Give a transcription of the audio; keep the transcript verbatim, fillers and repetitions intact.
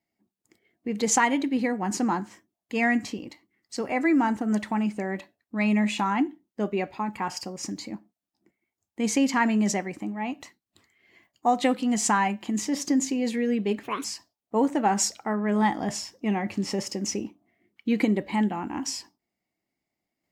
We've decided to be here once a month, guaranteed. So every month on the twenty-third, rain or shine, there'll be a podcast to listen to. They say timing is everything, right? All joking aside, consistency is really big for us. Both of us are relentless in our consistency. You can depend on us.